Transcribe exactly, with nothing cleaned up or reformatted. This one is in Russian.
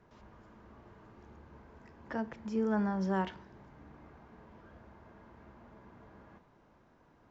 как дилана зар